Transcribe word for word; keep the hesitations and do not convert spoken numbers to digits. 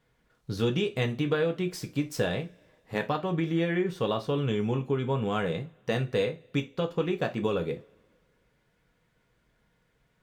যদি এণ্টিবায়টিক চিকিৎসাই হেপাটোবিলিয়াৰীৰ চলাচল নিৰ্মূল কৰিব নোৱাৰে, তেন্তে পিত্তথলী কাটিব লাগে।